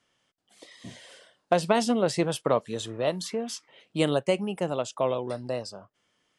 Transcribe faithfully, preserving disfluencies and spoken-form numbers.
Es basa en les seves pròpies vivències i en la tècnica de l'escola holandesa.